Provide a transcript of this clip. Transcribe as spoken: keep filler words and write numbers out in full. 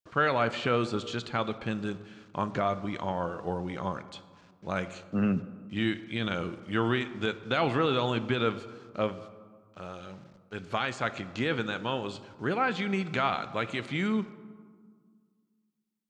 Prayer life shows us just how dependent on God we are or we aren't. Like mm-hmm. you, you know, you're re- that that was really the only bit of of uh, advice I could give in that moment was realize you need God. Like if you